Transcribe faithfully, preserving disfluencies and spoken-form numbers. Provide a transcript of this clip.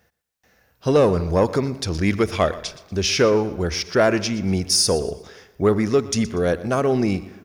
Hello and welcome to Lead with Heart, the show where strategy meets soul, where we look deeper at not only